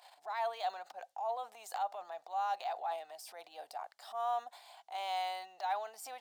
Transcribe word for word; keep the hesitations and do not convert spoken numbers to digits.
Riley. I'm going to put all of these up on my blog at y m s radio dot com, and I want to see what